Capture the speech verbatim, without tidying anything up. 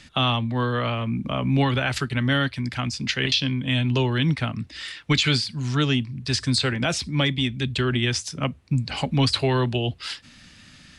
um, were um, uh, more of the African-American concentration and lower income, which was really disconcerting. That's might be the dirtiest, uh, most horrible